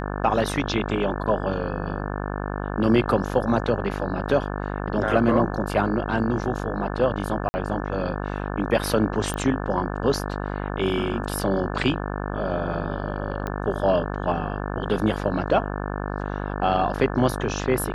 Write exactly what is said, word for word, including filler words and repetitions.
par la suite, j'ai été encore euh, nommé comme formateur des formateurs. Et donc là, maintenant, quand il y a un, un nouveau formateur, disons par exemple, euh, une personne postule pour un poste et qui sont pris euh, pour, pour, pour, pour devenir formateur. Euh, en fait, moi, ce que je fais, c'est